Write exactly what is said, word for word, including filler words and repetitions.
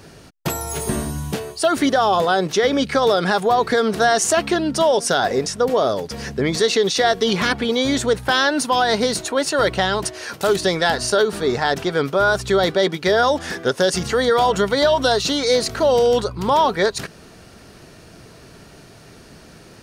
Sophie Dahl and Jamie Cullum have welcomed their second daughter into the world. The musician shared the happy news with fans via his Twitter account, posting that Sophie had given birth to a baby girl. The thirty-three-year-old revealed that she is called Margaret